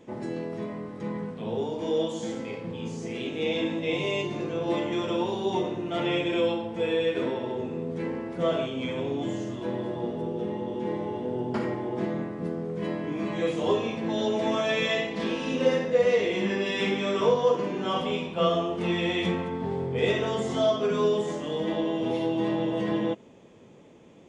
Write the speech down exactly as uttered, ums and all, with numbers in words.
Todos me dicen el negro, llorón, negro, pero cariñoso. Yo soy como el chile verde, llorona, picante, pero sabroso.